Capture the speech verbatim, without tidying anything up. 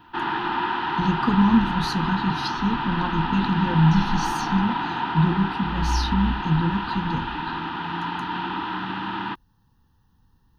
Les commandes vont se raréfier pendant les périodes difficiles de l'occupation et de l'après-guerre.